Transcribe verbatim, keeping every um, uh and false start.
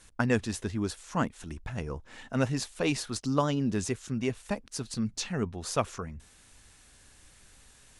I noticed that he was frightfully pale, and that his face was lined as if from the effects of some terrible suffering.